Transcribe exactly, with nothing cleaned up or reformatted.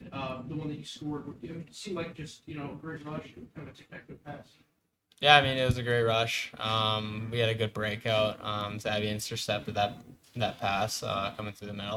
uh, the one that you scored, it seemed like just, you know, a great rush and kind of a tic-tac-toe pass. Yeah, I mean, it was a great rush. Um, we had a good breakout. Um, Zabby intercepted that that pass uh, coming through the middle.